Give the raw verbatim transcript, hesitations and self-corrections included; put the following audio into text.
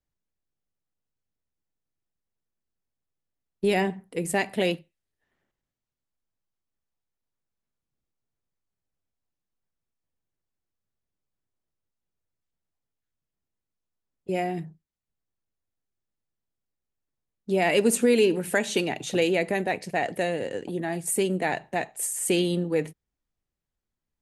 Yeah, exactly. Yeah. Yeah, it was really refreshing actually. Yeah, going back to that, the, you know, seeing that that scene with